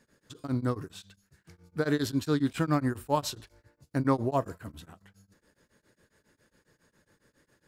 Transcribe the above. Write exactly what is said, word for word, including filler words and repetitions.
unnoticed. That is, until you turn on your faucet and no water comes out.